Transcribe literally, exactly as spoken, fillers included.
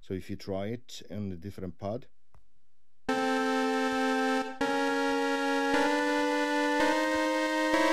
So if you try it on a different pad,